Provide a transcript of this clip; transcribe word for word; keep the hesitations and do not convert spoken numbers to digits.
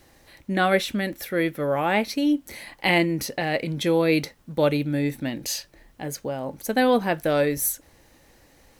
nourishment through variety, and uh, enjoyed body movement as well. So they all have those.